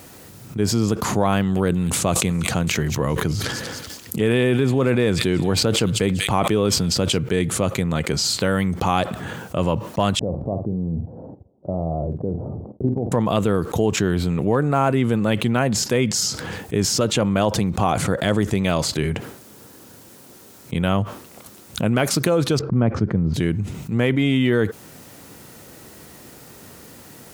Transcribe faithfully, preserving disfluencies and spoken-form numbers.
This is a crime-ridden fucking country, bro, because it, it is what it is, dude. We're such a big populace and such a big fucking, like, a stirring pot of a bunch of fucking uh, people from other cultures. And we're not even, like, United States is such a melting pot for everything else, dude. You know? And Mexico is just Mexicans, dude. Maybe you're